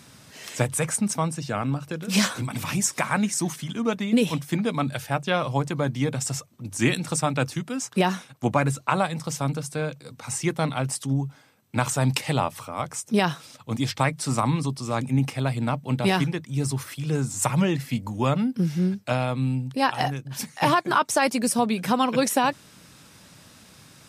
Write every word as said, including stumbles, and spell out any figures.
Seit sechsundzwanzig Jahren macht er das? Ja. Man weiß gar nicht so viel über den nee. und finde, man erfährt ja heute bei dir, dass das ein sehr interessanter Typ ist. Ja. Wobei das Allerinteressanteste passiert dann, als du nach seinem Keller fragst. Ja. Und ihr steigt zusammen sozusagen in den Keller hinab und da ja. findet ihr so viele Sammelfiguren. Mhm. Ähm, ja, er, er hat ein abseitiges Hobby, kann man ruhig sagen.